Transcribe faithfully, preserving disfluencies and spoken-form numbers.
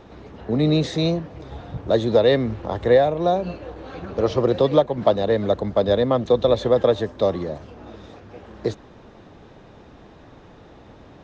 un inici, l'ajudarem a crear-la, però sobretot l'acompanyarem, l'acompanyarem amb tota la seva trajectòria.